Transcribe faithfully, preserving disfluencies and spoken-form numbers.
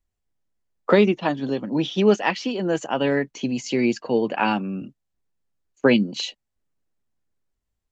Crazy times we live in. We, he was actually in this other T V series called um Fringe.